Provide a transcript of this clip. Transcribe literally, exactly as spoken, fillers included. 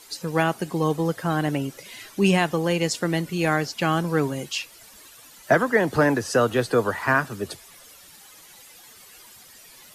throughout the global economy. We have the latest from N P R's John Ruwitch. Evergrande planned to sell just over half of its